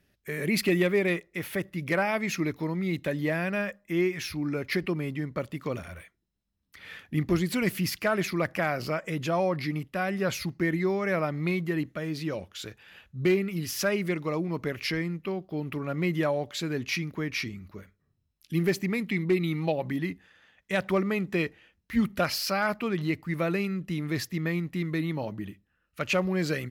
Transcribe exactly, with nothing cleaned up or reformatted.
eh, rischia di avere effetti gravi sull'economia italiana e sul ceto medio in particolare. L'imposizione fiscale sulla casa è già oggi in Italia superiore alla media dei paesi O C S E, ben il sei virgola uno per cento contro una media O C S E del cinque virgola cinque per cento. L'investimento in beni immobili è attualmente più tassato degli equivalenti investimenti in beni mobili. Facciamo un esempio.